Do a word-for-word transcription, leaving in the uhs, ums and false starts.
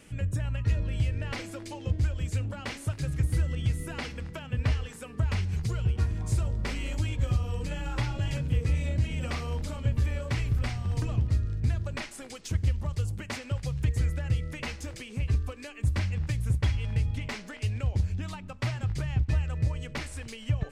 The town of Illy and alleys are full of billies and rallies. Suckers get silly and Sally. The found in alleys and rally. Really? So here we go. Now holla if you hear me though. Come and feel me flow. Flow. Never mixing with tricking brothers, bitching over fixings that ain't fitting to be hitting for nothing. Spitting things and spitting and getting written off. You're like a fatter bad platter, boy, you're pissing me off.